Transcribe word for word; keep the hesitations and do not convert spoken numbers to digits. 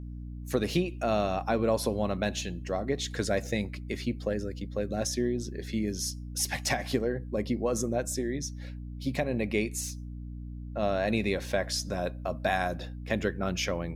For the Heat, uh, I would also want to mention Dragic, because I think if he plays like he played last series, if he is spectacular like he was in that series, he kind of negates uh, any of the effects that a bad Kendrick Nunn showing